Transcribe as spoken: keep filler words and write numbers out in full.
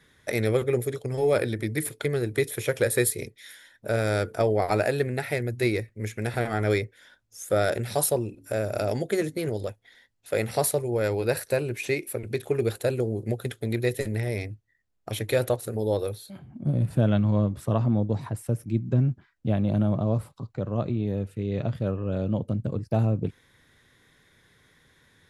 يعني الراجل المفروض يكون هو اللي بيضيف القيمة للبيت في شكل أساسي يعني. آه، أو على الأقل من الناحية المادية مش من الناحية المعنوية. فإن حصل آه، أو ممكن الاتنين والله. فإن حصل و- وده اختل بشيء فالبيت كله بيختل وممكن تكون دي بداية النهاية يعني. عشان كده طرحت الموضوع ده بس. آه، فعلا هو بصراحة موضوع حساس جدا. يعني أنا أوافقك الرأي في آخر نقطة أنت قلتها